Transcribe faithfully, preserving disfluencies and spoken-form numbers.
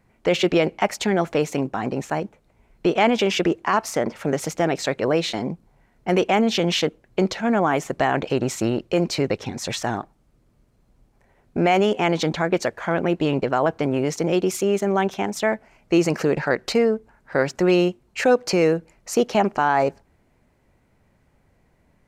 There should be an external-facing binding site. The antigen should be absent from the systemic circulation, and the antigen should internalize the bound A D C into the cancer cell. Many antigen targets are currently being developed and used in A D Cs in lung cancer. These include H E R two, H E R three, T R O P two, C E A M five,